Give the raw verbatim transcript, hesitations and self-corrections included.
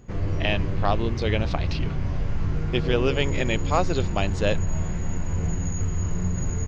and problems are going to find you. If you're living in a positive mindset,